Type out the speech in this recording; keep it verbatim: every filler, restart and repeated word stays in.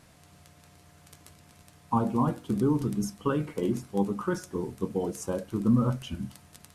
"I'd like to build a display case for the crystal," the boy said to the merchant.